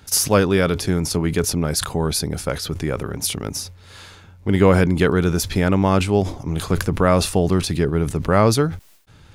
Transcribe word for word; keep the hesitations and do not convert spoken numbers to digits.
slightly out of tune so we get some nice chorusing effects with the other instruments. I'm going to go ahead and get rid of this piano module. I'm going to click the Browse folder to get rid of the browser.